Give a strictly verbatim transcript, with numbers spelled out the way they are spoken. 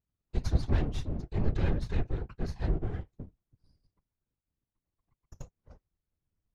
It was mentioned in the Domesday Book as Henbury.